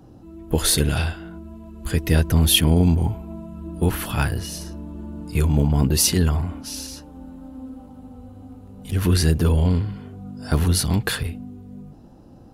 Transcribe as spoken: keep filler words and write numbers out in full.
Pour cela, prêtez attention aux mots, aux phrases et aux moments de silence. Ils vous aideront à vous ancrer